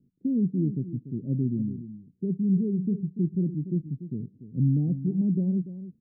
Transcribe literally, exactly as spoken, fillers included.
Truly see your Christmas tree other than you. So if you enjoy your Christmas tree, put up your Christmas tree. And that's what my daughter